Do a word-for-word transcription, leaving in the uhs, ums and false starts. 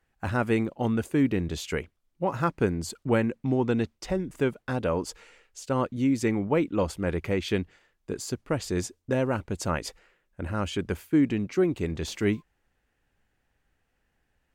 are having on the food industry. What happens when more than a tenth of adults start using weight loss medication that suppresses their appetite? And how should the food and drink industry